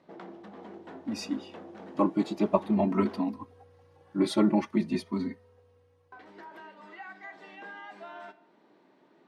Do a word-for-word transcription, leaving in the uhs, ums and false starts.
Ici, dans le petit appartement bleu tendre, le seul dont je puisse disposer.